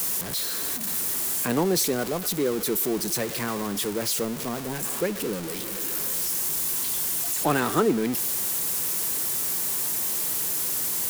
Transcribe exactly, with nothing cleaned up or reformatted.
And honestly, I'd love to be able to afford to take Caroline to a restaurant like that regularly. On our honeymoon,